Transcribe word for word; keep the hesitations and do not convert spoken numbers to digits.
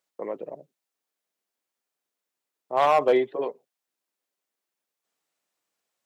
समझ रहा हूँ। हाँ, वही तो।